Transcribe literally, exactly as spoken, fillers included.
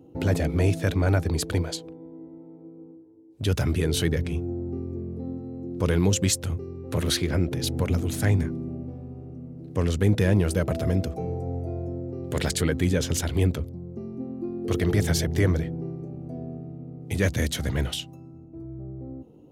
Playa Meith, hermana de mis primas. Yo también soy de aquí. Por el mus visto, por los gigantes, por la dulzaina, por los veinte años de apartamento, por las chuletillas al Sarmiento, porque empieza septiembre y ya te echo de menos.